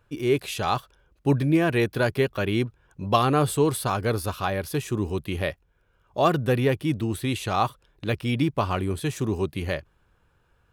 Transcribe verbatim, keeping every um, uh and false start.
ایک شاخ پڈنیاریترا کے قریب باناسور ساگر ذخائر سے شروع ہوتی ہے اور دریا کی دوسری شاخ لکیڈی پہاڑیوں سے شروع ہوتی ہے۔